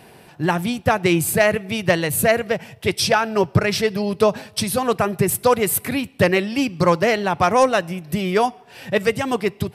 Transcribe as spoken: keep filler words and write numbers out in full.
La vita dei servi, delle serve che ci hanno preceduto. Ci sono tante storie scritte nel libro della parola di Dio e vediamo che tutte